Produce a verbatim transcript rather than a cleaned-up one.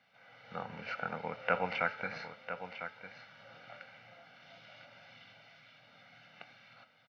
Now I'm just gonna go double check this, double check this.